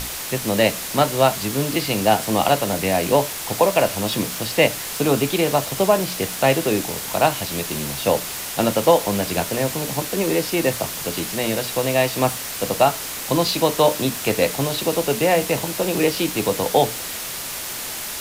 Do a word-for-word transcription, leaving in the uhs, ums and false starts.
ですので、まずは自分自身がその新たな出会いを心から楽しむ。そして、それをできれば言葉にして伝えるということから始めてみましょう。あなたと同じ学年を組めて本当に嬉しいですと。今年いちねんよろしくお願いします。だとか、この仕事につけて、この仕事と出会えて本当に嬉しいということを